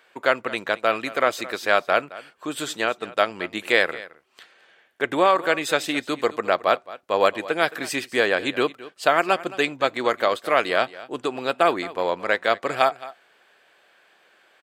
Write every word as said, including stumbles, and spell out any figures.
bukan peningkatan literasi kesehatan, khususnya tentang Medicare. Kedua organisasi itu berpendapat bahwa di tengah krisis biaya hidup, sangatlah penting bagi warga Australia untuk mengetahui bahwa mereka berhak